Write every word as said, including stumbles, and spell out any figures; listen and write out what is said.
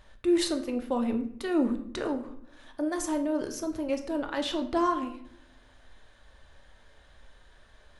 Do something for him, do, do. Unless I know that something is done, I shall die.